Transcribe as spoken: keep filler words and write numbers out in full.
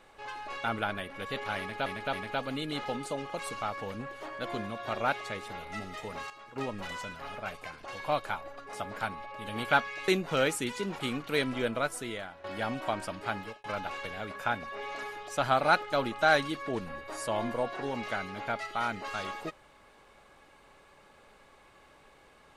ตามเวลาในประเทศไทยนะครับนะครับนะครับวันนี้มีผมทรงพจน์สุภาผลและคุณนพรัตน์ชัยเฉลิมมงคลร่วมนำเสนอรายการหัวข้อข่าวสำคัญมีดังนี้ครับตินเผยสีจิ้นผิงเตรียมเยือนรัสเซียย้ำความสัมพันธ์ยกระดับไปแล้วอีกขั้นสหรัฐเกาหลีใต้ญี่ปุ่นซ้อมรบร่วมกันนะครับต้านภัยคุก